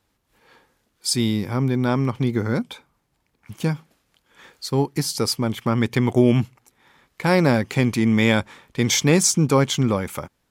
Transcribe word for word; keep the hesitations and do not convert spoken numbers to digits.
Sie haben den Namen noch nie gehört? Tja, so ist das manchmal mit dem Ruhm. Keiner kennt ihn mehr, den schnellsten deutschen Läufer.